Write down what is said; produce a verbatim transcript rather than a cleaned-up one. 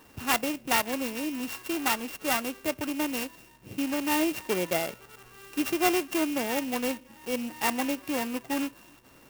ভাবের প্লাবনে মিষ্টি মানুষকে অনেকটা পরিমাণে হিউম্যানাইজ করে দেয়। কিছুকালের জন্য মনের এমন একটি অনুকূল